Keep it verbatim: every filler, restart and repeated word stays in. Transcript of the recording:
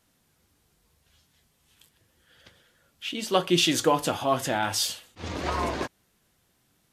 She's lucky she's got a hot ass.